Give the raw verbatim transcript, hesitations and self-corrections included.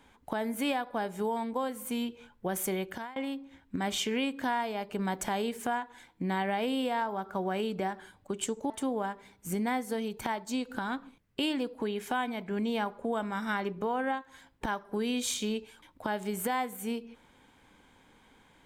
kuanzia kwa viongozi wa serikali, mashirika ya kimataifa na raia wa kawaida kuchukua hatua zinazohitajika ili kuifanya dunia kuwa mahali bora pa kuishi kwa vizazi